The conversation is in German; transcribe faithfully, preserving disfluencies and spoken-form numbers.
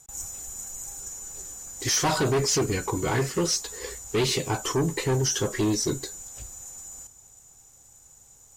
Die schwache Wechselwirkung beeinflusst, welche Atomkerne stabil sind.